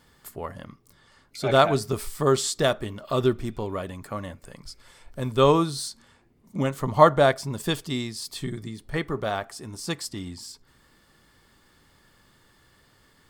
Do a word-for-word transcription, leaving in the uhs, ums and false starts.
for him. So okay. that was the first step in other people writing Conan things. And those went from hardbacks in the fifties to these paperbacks in the sixties.